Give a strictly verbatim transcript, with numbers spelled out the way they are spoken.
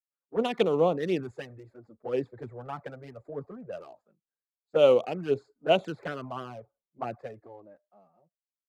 we're not going to run any of the same defensive plays because we're not going to be in the four three that often. So I'm just that's just kind of my my take on it. Uh,